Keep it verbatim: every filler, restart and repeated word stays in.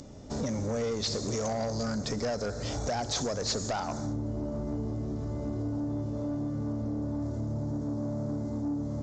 in ways that we all learn together. That's what it's about.